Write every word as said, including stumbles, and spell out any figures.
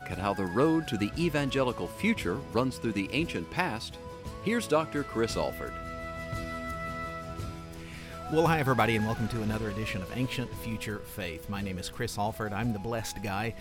At how the road to the evangelical future runs through the ancient past, here's Doctor Chris Alford. Well, hi everybody, and welcome to another edition of Ancient Future Faith. My name is Chris Alford. I'm the blessed guy